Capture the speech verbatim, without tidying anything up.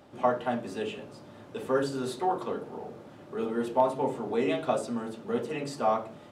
part-time positions. The first is a store clerk role. We're responsible for waiting on customers, rotating stock,